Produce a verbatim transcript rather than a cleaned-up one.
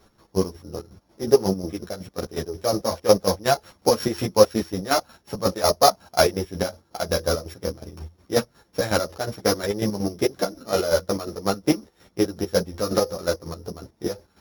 huruf nun. Itu memungkinkan seperti itu. Contoh-contohnya, posisi-posisinya seperti apa, ah, ini sudah ada dalam skema ini. Ya, saya harapkan skema ini memungkinkan oleh teman-teman tim, itu bisa didownload oleh teman-teman. Ya,